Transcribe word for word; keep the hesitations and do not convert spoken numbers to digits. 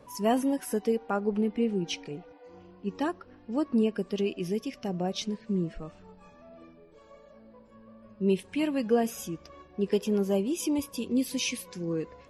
связанных с этой пагубной привычкой. Итак, вот некоторые из этих табачных мифов. Миф первый гласит: никотинозависимости не существует,